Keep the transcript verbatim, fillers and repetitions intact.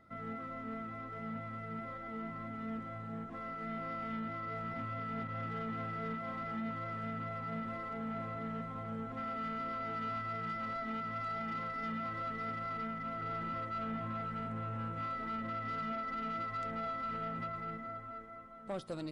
Poštovani